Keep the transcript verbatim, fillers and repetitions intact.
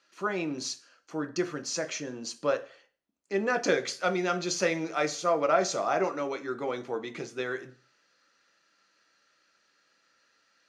frames for different sections, but and not to, I mean, I'm just saying I saw what I saw. I don't know what you're going for because there,